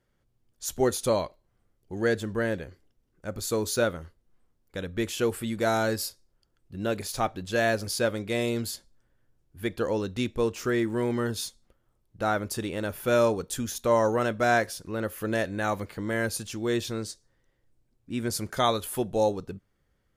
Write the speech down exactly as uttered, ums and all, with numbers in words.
Sports Talk with Reg and Brandon, episode seven. Got a big show for you guys. The Nuggets topped the Jazz in seven games. Victor Oladipo trade rumors. Dive into the N F L with two-star running backs, Leonard Fournette and Alvin Kamara situations. Even some college football with the